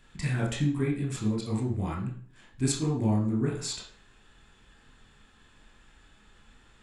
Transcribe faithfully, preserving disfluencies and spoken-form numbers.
To have too great influence over one, this would alarm the rest.